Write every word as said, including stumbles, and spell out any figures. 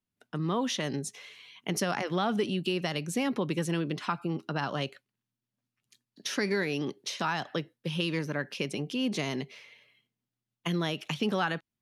emotions. And so I love that you gave that example, because I know we've been talking about like triggering child, like behaviors that our kids engage in. And like, I think a lot of